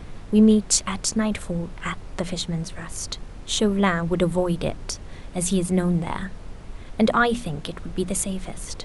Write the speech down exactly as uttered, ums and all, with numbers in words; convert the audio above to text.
We meet at nightfall at the Fisherman's Rest. Chauvelin would avoid it, as he is known there, and I think it would be the safest.